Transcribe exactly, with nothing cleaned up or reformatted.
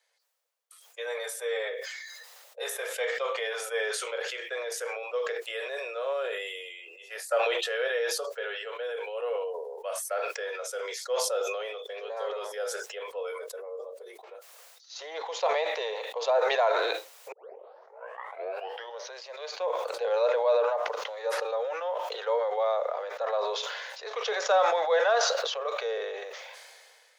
tienen este, este efecto que es de sumergirte en ese mundo que tienen, ¿no? Y, y está muy chévere eso, pero yo me demoro bastante en hacer mis cosas, ¿no? Y no tengo claro. todos los días el tiempo de meterme en una película. Sí, justamente, o sea, mira, como estás diciendo esto, de verdad le voy a dar una oportunidad a la uno y luego me voy a aventar las dos. Sí escuché que estaban muy buenas, solo que